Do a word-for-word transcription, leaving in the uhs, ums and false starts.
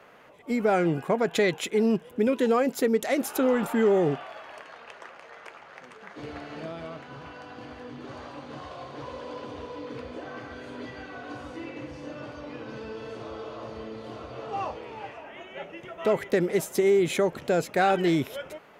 Ivan Kovacic in Minute neunzehn mit eins zu null in Führung. Doch dem S C E schockt das gar nicht.